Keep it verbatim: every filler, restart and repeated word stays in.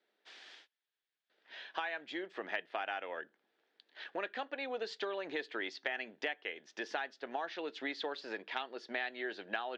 Hi, I'm Jude from head fi dot org. When a company with a sterling history spanning decades decides to marshal its resources and countless man-years of knowledge